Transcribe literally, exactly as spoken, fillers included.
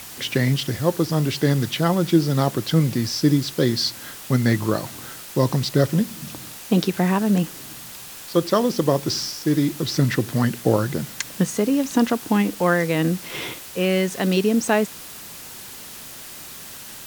Exchange to help us understand the challenges and opportunities cities face when they grow. Welcome, Stephanie. Thank you for having me. So tell us about the city of Central Point, Oregon. The city of Central Point, Oregon is a medium-sized